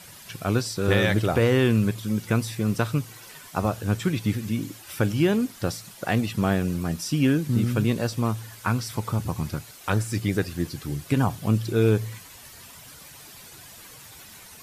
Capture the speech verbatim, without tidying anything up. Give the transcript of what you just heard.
Alles äh, ja, ja, mit klar. Bällen, mit, mit ganz vielen Sachen. Aber natürlich, die, die verlieren, das ist eigentlich mein, mein Ziel, die mhm. verlieren erstmal Angst vor Körperkontakt. Angst, sich gegenseitig weh zu tun. Genau. Und äh,